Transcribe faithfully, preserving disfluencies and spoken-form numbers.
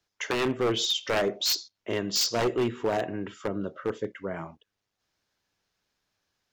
transverse stripes and slightly flattened from the perfect round.